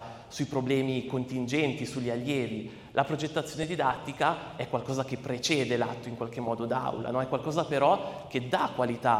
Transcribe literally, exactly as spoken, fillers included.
sui problemi contingenti, sugli allievi. La progettazione didattica è qualcosa che precede l'atto in qualche modo d'aula, no? È qualcosa però che dà qualità